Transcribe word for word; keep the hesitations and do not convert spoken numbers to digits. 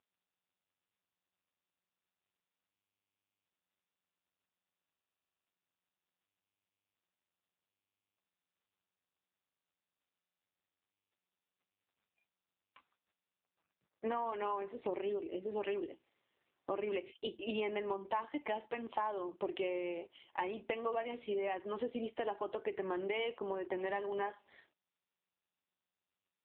No, no, eso es horrible, eso es horrible, horrible. Y, y en el montaje, ¿qué has pensado? Porque ahí tengo varias ideas. No sé si viste la foto que te mandé, como de tener algunas